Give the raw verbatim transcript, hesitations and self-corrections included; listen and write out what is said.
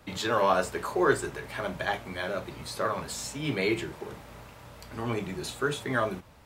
You generalize the chords that they're kind of backing that up, and you start on a C major chord. I normally do this first finger on the